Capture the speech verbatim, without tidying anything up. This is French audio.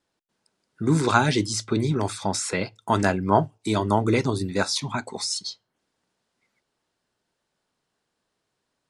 L'ouvrage est disponible en français, en allemand et en anglais dans une version raccourcie.